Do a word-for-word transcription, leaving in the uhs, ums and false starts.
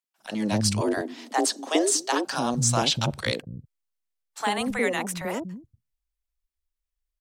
on your next order. That's quince.com slash upgrade. Planning for your next trip?